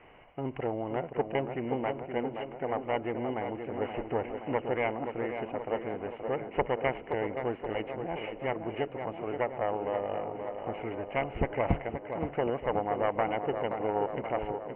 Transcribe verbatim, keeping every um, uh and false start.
împreună putem fi mult mai puternici, putem atrage mult mai mulți investitori. Datoria noastră este să atragem investitori, să plătească impozitele aici în Iași, iar bugetul consolidat al Consiliului Județean să crească. În felul ăsta vom avea bani atât pentru infrastructură,